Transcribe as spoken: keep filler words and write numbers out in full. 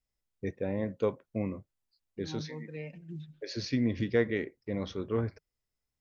está en el top uno. Eso, no, significa, eso significa que, que nosotros estamos